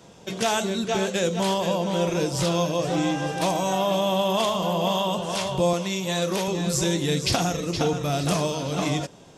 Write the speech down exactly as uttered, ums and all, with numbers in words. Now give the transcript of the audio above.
قلب امام رضایی بانی روزه کرب و بلایی